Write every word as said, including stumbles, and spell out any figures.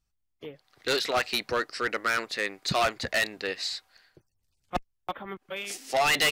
Yeah. Looks like he broke through the mountain. Time to end this. I'll come and find Finding